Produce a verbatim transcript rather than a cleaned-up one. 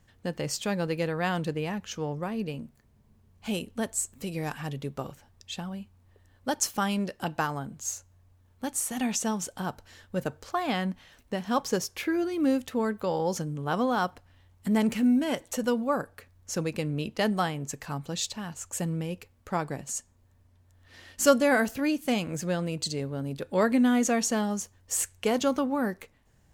that they struggle to get around to the actual writing. Hey, let's figure out how to do both, shall we? Let's find a balance. Let's set ourselves up with a plan that helps us truly move toward goals and level up, and then commit to the work so we can meet deadlines, accomplish tasks, and make progress. So there are three things we'll need to do. We'll need to organize ourselves, schedule the work,